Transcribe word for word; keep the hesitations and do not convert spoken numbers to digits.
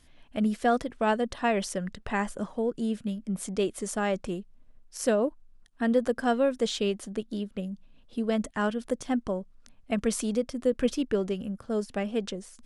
and he felt it rather tiresome to pass a whole evening in sedate society. So, under the cover of the shades of the evening, he went out of the temple and proceeded to the pretty building enclosed by hedges.